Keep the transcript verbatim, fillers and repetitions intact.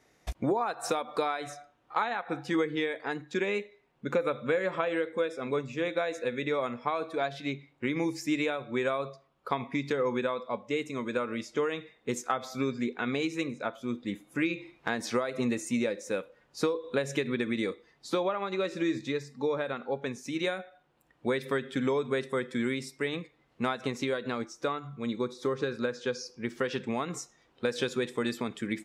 What's up guys, iAppleTuber here, and today, because of very high requests, I'm going to show you guys a video on how to actually remove Cydia without computer or without updating or without restoring. It's absolutely amazing, it's absolutely free, and it's right in the Cydia itself. So let's get with the video. So what I want you guys to do is just go ahead and open Cydia, wait for it to load, wait for it to respring. Now as you can see right now it's done. When you go to sources, let's just refresh it once. Let's just wait for this one to refresh.